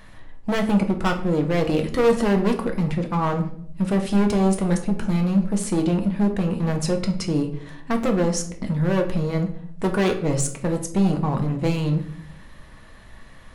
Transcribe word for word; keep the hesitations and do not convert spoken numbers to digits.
Nothing could be properly ready until the third week were entered on, and for a few days they must be planning, proceeding, and hoping in uncertainty, at the risk, in her opinion, the great risk of its being all in vain.